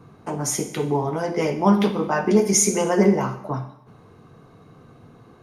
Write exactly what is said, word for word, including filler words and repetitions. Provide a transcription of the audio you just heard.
È un massetto buono ed è molto probabile che si beva dell'acqua.